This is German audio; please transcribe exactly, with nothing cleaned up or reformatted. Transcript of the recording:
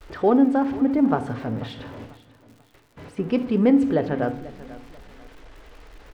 Zitronensaft mit dem Wasser vermischt. Sie gibt die Minzblätter dazu.